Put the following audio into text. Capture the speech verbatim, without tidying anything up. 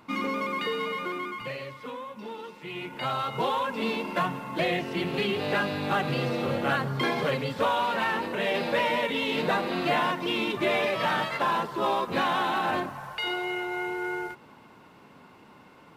De su música bonita les invita a disfrutar su emisora preferida, que aquí llega hasta su hogar.